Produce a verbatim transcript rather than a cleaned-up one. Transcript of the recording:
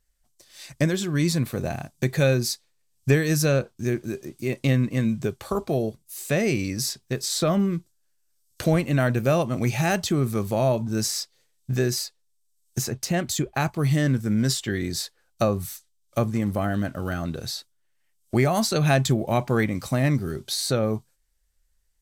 And there's a reason for that, because there is a, there, in, in the purple phase, at some point in our development, we had to have evolved this, this, this attempt to apprehend the mysteries of, of the environment around us. We also had to operate in clan groups. So